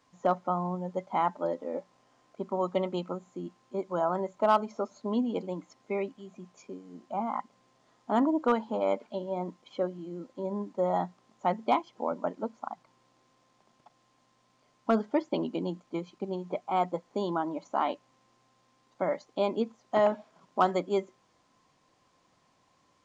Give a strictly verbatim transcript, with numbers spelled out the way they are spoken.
cell phone or the tablet, or people were going to be able to see it well. And it's got all these social media links, very easy to add. And I'm going to go ahead and show you in the inside the dashboard what it looks like. Well, the first thing you're going to need to do is you're going to need to add the theme on your site first. And it's uh, one that is